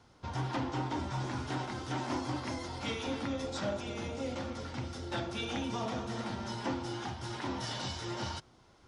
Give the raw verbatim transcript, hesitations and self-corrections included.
기부처기에 남기고